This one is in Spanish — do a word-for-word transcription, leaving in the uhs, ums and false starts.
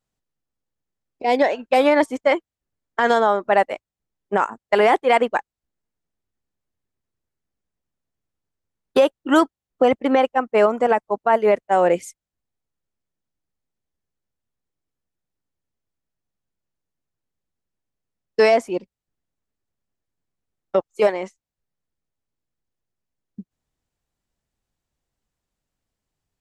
¿Qué año, en qué año naciste? Ah, no, no, espérate. No, te lo voy a tirar igual. ¿Qué club fue el primer campeón de la Copa Libertadores? Te voy a decir opciones.